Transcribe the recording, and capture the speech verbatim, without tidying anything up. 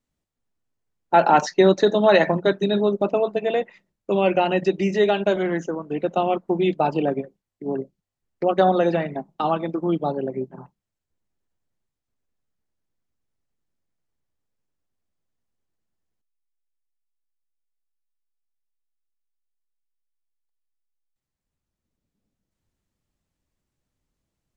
আর আজকে হচ্ছে তোমার এখনকার দিনের বল- কথা বলতে গেলে তোমার গানের যে ডিজে গানটা বের হয়েছে বন্ধু, এটা তো আমার খুবই বাজে লাগে। কি বলবো, তোমার কেমন লাগে জানি না, আমার কিন্তু খুবই বাজে লাগে এটা।